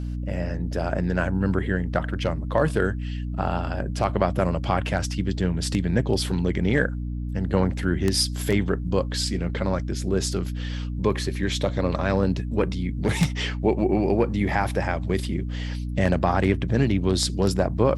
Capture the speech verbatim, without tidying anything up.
And uh, and then I remember hearing Doctor John MacArthur uh, talk about that on a podcast he was doing with Stephen Nichols from Ligonier, and going through his favorite books, you know, kind of like this list of books. If you're stuck on an island, what do you what, what, what do you have to have with you? And A Body of Divinity was was that book.